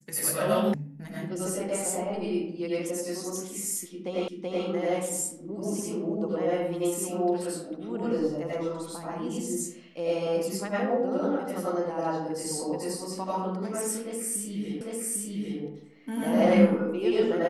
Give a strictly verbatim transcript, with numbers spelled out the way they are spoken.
pessoa ama, né? Você percebe, e aqui as pessoas que, que têm, que têm, né, se mudam, né, vivenciam outras culturas, até de outros países, é, isso vai moldando a personalidade da pessoa, a pessoa se torna muito mais flexível, flexível. Uhum. Né? Eu, eu vejo, né,